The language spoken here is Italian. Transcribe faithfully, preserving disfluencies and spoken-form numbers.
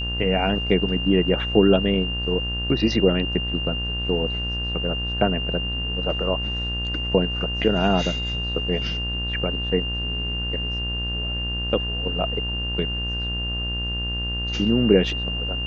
e anche, come dire, di affollamento, così sicuramente è più vantaggioso, nel senso che la Toscana è meravigliosa, però un po' inflazionata, nel senso che nei principali centri magari si può trovare molta folla e comunque i prezzi sono alti. In Umbria ci sono tanti